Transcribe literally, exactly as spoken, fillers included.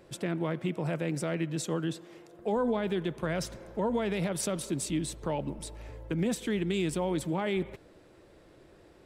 understand why people have anxiety disorders, or why they're depressed, or why they have substance use problems. The mystery to me is always why